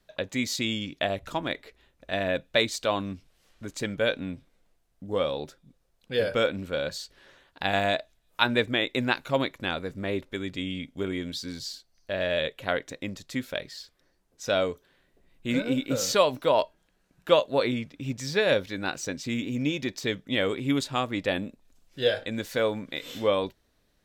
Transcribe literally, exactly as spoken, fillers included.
a D C uh, comic uh, based on the Tim Burton world, yeah. the Burtonverse, uh, and they've made in that comic now they've made Billy D. Williams's uh, character into Two-Face, so he, oh. he he's sort of got got what he he deserved in that sense. He he needed to, you know, he was Harvey Dent, yeah. in the film world.